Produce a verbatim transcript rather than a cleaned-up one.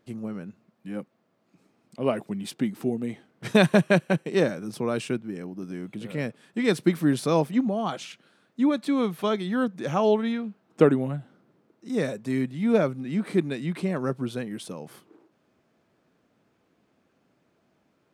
women. Yep. I like when you speak for me. Yeah, that's what I should be able to do because yeah. you can't you can't speak for yourself. You mosh. You went to a fucking. You're how old are you? thirty-one. Yeah, dude. You have you couldn't you can't represent yourself.